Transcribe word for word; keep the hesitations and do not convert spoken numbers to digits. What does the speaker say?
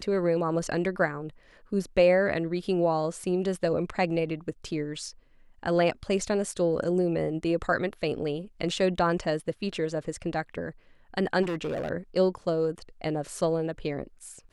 to a room almost underground, whose bare and reeking walls seemed as though impregnated with tears. A lamp placed on a stool illumined the apartment faintly and showed Dantes the features of his conductor, an under-jailer, ill-clothed and of sullen appearance.